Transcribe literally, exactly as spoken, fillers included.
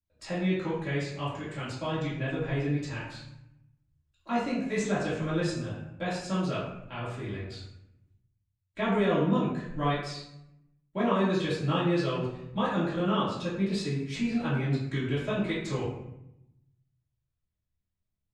ten-year court case after it transpired you'd never paid any tax. I think this letter from a listener best sums up our feelings. Gabrielle Monk writes, "When I was just nine years old, my uncle and aunt took me to see Cheese and Onion's Gouda Funkit tour.